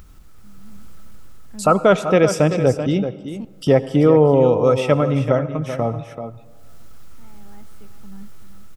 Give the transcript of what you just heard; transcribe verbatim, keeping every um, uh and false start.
Sabe o que eu acho interessante daqui? Sim. Que aqui o, o chama de inverno quando chove.